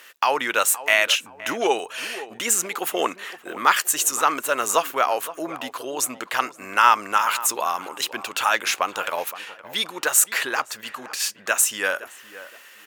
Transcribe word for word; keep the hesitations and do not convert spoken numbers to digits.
Audio das Edge Duo. Dieses Mikrofon macht sich zusammen mit seiner Software auf, um die großen bekannten Namen nachzuahmen. Und ich bin total gespannt darauf, wie gut das klappt, wie gut das hier